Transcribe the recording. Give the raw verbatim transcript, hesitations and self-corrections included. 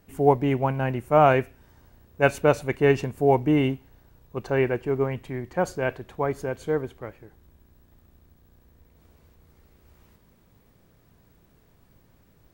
four B one ninety-five, that specification four B will tell you that you're going to test that to twice that service pressure.